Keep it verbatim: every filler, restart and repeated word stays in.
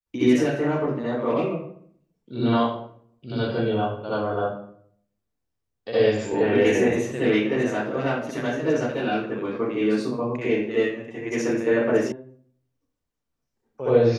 ¿Y esa tiene la oportunidad de probarlo? No, no he tenido, la verdad. Oh, porque ese, Este, ese se ve interesante, o sea, se me hace interesante el arte, pues, porque yo supongo que debe- tiene que ser una historia parecida. pues